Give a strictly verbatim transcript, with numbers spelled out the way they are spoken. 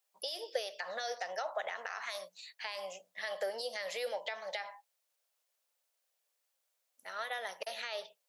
yến về tận nơi tận gốc và đảm bảo hàng hàng hàng tự nhiên, hàng real một trăm phần trăm. Đó, đó là cái hay.